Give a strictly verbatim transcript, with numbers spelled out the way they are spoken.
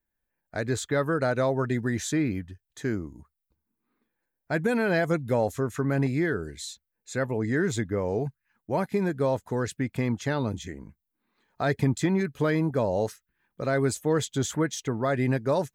I discovered I'd already received two. I'd been an avid golfer for many years. Several years ago, walking the golf course became challenging. I continued playing golf, but I was forced to switch to riding a golf